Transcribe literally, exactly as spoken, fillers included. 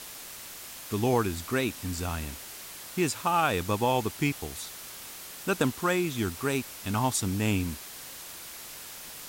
The Lord is great in Zion. He is high above all the peoples. Let them praise your great and awesome name.